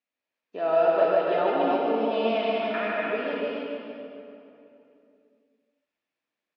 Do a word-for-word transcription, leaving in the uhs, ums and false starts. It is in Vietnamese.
Trời ơi, vậy mà giấu vậy tui ha, mà ai hổng biết.